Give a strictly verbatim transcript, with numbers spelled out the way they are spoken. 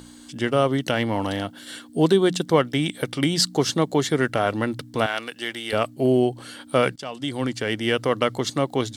ਜਿਹੜਾ ਵੀ ਟਾਈਮ ਆਉਣਾ ਆ ਉਹਦੇ ਵਿੱਚ ਤੁਹਾਡੀ ਐਟਲੀਸਟ ਕੁਛ ਨਾ ਕੁਛ ਰਿਟਾਇਰਮੈਂਟ ਪਲਾਨ ਜਿਹੜੀ ਆ ਉਹ ਚੱਲਦੀ ਹੋਣੀ ਚਾਹੀਦੀ ਆ। ਤੁਹਾਡਾ ਕੁਛ ਨਾ ਕੁਛ